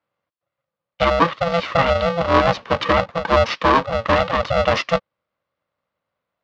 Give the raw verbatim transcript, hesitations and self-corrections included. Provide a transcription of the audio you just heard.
Er machte sich vor allen Dingen über das Parteiprogramm stark und bat als Unterstützer